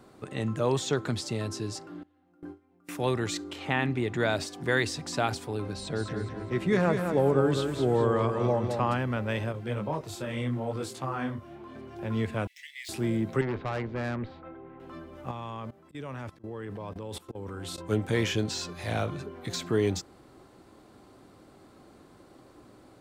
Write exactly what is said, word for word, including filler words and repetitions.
In those circumstances, floaters can be addressed very successfully with surgery. If you have floaters for a long time and they have been about the same all this time, and you've had previously previous eye exams, um, you don't have to worry about those floaters. When patients have experienced